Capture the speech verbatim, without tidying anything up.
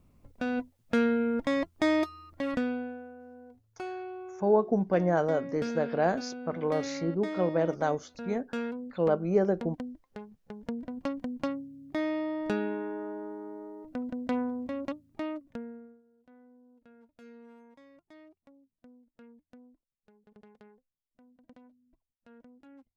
Fou acompanyada des de Graz per l'arxiduc Albert d'Àustria, que l'havia d'acompanyar.